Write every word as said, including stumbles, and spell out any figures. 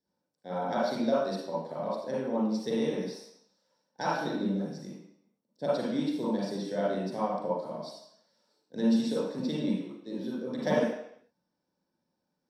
Uh, I absolutely love this podcast. Everyone needs to hear this. Absolutely amazing. Such a beautiful message throughout the entire podcast. And then she sort of continued. It, was, it became